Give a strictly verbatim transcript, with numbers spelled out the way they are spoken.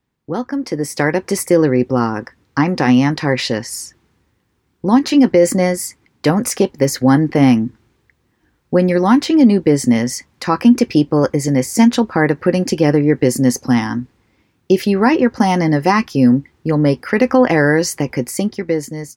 Welcome to the Startup Distillery blog. I'm Diane Tarshis. Launching a business, don't skip this one thing. When you're launching a new business, talking to people is an essential part of putting together your business plan. If you write your plan in a vacuum, you'll make critical errors that could sink your business